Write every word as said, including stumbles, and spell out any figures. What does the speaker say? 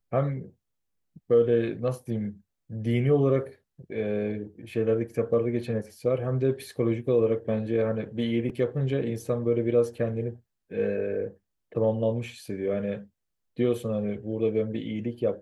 hem böyle nasıl diyeyim dini olarak e, şeylerde kitaplarda geçen etkisi var. Hem de psikolojik olarak bence hani bir iyilik yapınca insan böyle biraz kendini e, tamamlanmış hissediyor. Hani diyorsun hani burada ben bir iyilik yaptım.